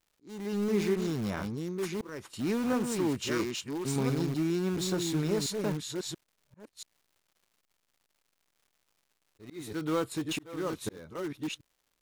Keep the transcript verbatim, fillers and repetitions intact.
Или ниже меня. В противном случае мы не двинемся с места. триста двадцать четвёртая.